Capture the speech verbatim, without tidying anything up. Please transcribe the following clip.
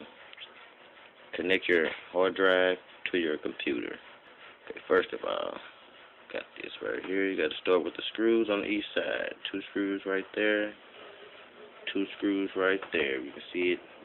connect your hard drive to your computer. Okay, first of all, got this right here. You got to start with the screws on each side. Two screws right there. Two screws right there. You can see it